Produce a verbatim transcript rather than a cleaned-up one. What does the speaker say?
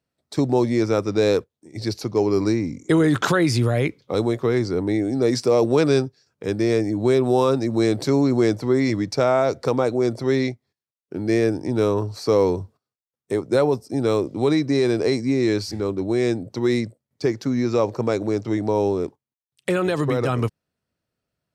Two more years after that, he just took over the league. It went crazy, right? Oh, it went crazy. I mean, you know, he started winning, and then he win one, he win two, he win three, he retired, come back, win three, and then, you know, so it, that was, you know, what he did in eight years, you know, to win three, take two years off, come back and win three more. And it'll never be done before.